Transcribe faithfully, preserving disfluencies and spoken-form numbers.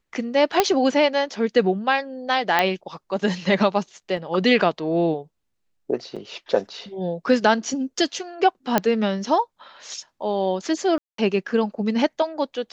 근데 팔십오 세는 절대 못 만날 나이일 것 같거든. 내가 봤을 때는 어딜 가도. 그렇지, 쉽지 않지. 어, 그래서 난 진짜 충격받으면서 어, 스스로 되게 그런 고민을 했던 것조차